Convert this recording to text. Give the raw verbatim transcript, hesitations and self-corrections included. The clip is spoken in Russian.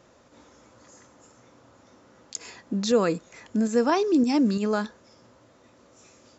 джой называй меня мила